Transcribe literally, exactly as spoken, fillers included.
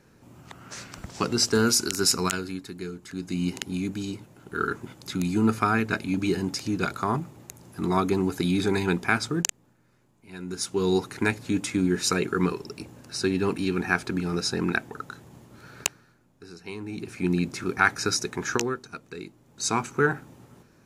What this does is this allows you to go to the U B or to unify dot U B N T dot com and log in with a username and password, and this will connect you to your site remotely, so you don't even have to be on the same network. This is handy if you need to access the controller to update software,